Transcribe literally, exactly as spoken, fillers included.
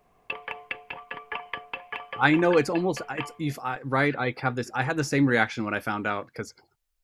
I know it's almost it's if I right. I have this. I had the same reaction when I found out because